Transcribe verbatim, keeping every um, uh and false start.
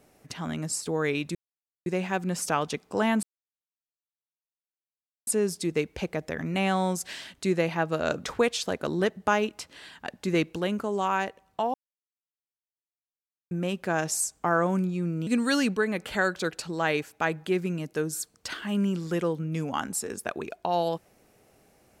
telling a story? Do, do they have nostalgic glances? Do they pick at their nails? Do they have a twitch, like a lip bite? Uh, do they blink a lot? All make us our own unique. You can really bring a character to life by giving it those tiny little nuances that we all